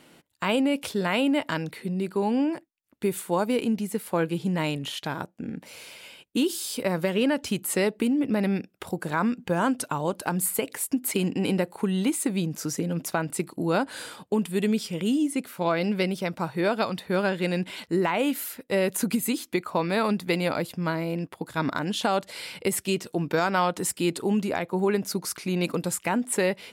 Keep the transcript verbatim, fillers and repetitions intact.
Eine kleine Ankündigung, bevor wir in diese Folge hineinstarten. Ich, äh, Verena Tietze, bin mit meinem Programm Burnt Out am sechsten zehnten in der Kulisse Wien zu sehen um zwanzig Uhr und würde mich riesig freuen, wenn ich ein paar Hörer und Hörerinnen live äh, zu Gesicht bekomme und wenn ihr euch mein Programm anschaut. Es geht um Burnout, es geht um die Alkoholentzugsklinik und das Ganze